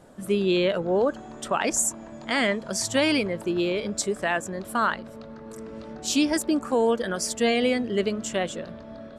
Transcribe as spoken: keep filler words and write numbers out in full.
of the Year award twice and Australian of the Year in two thousand five. She has been called an Australian living treasure